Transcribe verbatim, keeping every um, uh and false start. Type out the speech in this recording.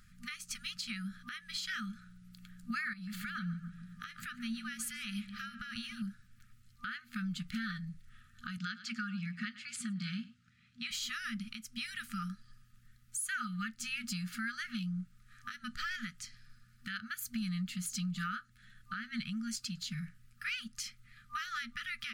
Nice to meet you. I'm Michelle. Where are you from? I'm from the U S A. How about you? I'm from Japan. I'd love to go to your country someday. You should. It's beautiful. So, what do you do for a living? I'm a pilot. That must be an interesting job. I'm an English teacher. Great. Well, I'd better get